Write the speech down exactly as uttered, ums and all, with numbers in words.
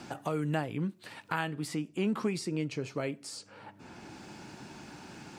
own name, and we see increasing interest rates